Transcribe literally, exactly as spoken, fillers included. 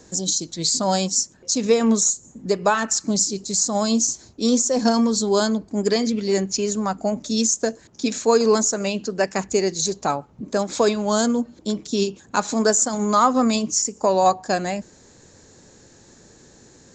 instituições, tivemos debates com instituições e encerramos o ano com grande brilhantismo, uma conquista que foi o lançamento da carteira digital. Então foi um ano em que a Fundação novamente se coloca, né,